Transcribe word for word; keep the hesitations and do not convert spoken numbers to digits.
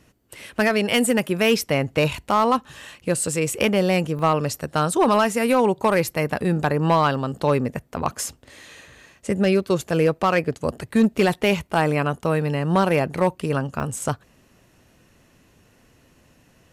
Mä kävin ensinnäkin Veisteen tehtaalla, jossa siis edelleenkin valmistetaan suomalaisia joulukoristeita ympäri maailman toimitettavaksi. Sitten mä jutustelin jo parikymmentä vuotta kynttilätehtailijana toimineen Maria Drokilan kanssa.